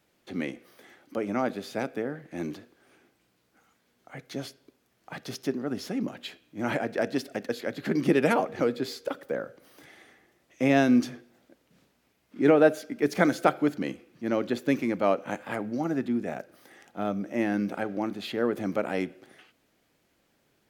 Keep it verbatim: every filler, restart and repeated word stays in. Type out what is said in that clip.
to me. But, you know, I just sat there and I just, I just didn't really say much. You know, I, I just, I just, I just couldn't get it out. I was just stuck there. And, you know, that's, it's kind of stuck with me, you know, just thinking about, I, I wanted to do that. Um, and I wanted to share with him, but I,